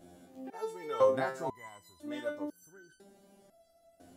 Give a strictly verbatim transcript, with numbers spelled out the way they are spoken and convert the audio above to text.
As we know, natural gas is made up of three